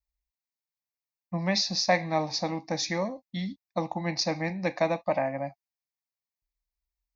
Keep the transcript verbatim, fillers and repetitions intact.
Només s'assigna la salutació i el començament de cada paràgraf.